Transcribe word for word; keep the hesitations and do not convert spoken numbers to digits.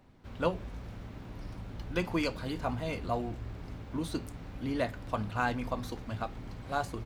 แล้วได้คุยกับใครที่ทำให้เรารู้สึกรีแลกซ์ผ่อนคลายมีความสุขไหมครับล่าสุด